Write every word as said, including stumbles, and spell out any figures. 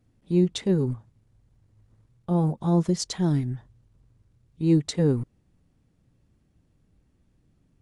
You too. Oh, all this time. You too.